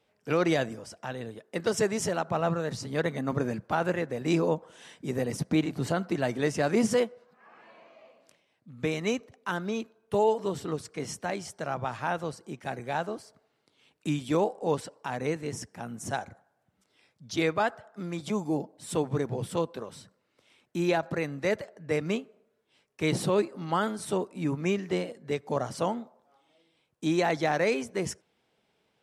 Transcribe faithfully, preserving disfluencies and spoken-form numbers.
Gloria a Dios, aleluya. Entonces dice la palabra del Señor en el nombre del Padre, del Hijo y del Espíritu Santo. Y la iglesia dice: venid a mí todos los que estáis trabajados y cargados, y yo os haré descansar. Llevad mi yugo sobre vosotros y aprended de mí, que soy manso y humilde de corazón, y hallaréis descanso